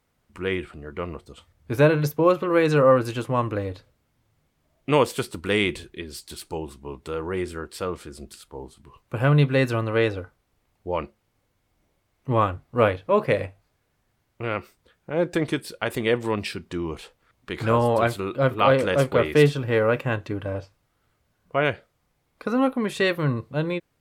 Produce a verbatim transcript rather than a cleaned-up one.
blade when you're done with it. Is that a disposable razor or is it just one blade? No, it's just the blade is disposable. The razor itself isn't disposable. But how many blades are on the razor? One. One, right, okay. Yeah, I think it's. I think everyone should do it because no, there's I've, a I've, lot I, less I've got waste. Facial hair. I can't do that. Why? Because I'm not going to be shaving. I need